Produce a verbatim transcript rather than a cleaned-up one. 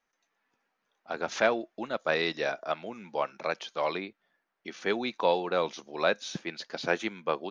Agafeu una paella amb un bon raig d'oli i feu-hi coure els bolets fins que s'hagin begut